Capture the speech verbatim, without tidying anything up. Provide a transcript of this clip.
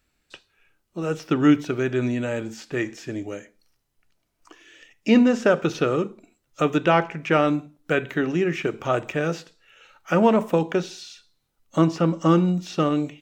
Well, that's the roots of it in the United States anyway. In this episode of the Doctor John Bedker Leadership Podcast, I want to focus on some unsung